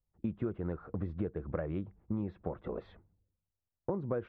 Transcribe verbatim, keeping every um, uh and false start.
и тетиных вздетых бровей не испортилось. Он с большим